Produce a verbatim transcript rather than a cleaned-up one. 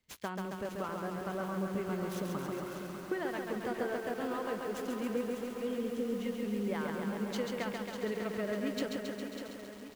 Stanno per Wanda, parlavamo prima del sommario. Quella raccontata da Terranova in questo libro viene definita un giro familiare, una ricerca delle proprie radici